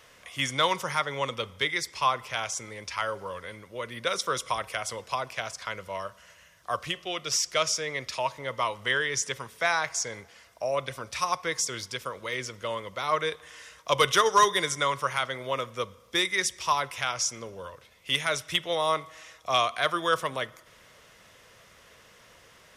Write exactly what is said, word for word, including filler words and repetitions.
He's known for having one of the biggest podcasts in the entire world. And what he does for his podcast, and what podcasts kind of are, are people discussing and talking about various different facts and all different topics. There's different ways of going about it. Uh, but Joe Rogan is known for having one of the biggest podcasts in the world. He has people on uh, everywhere from like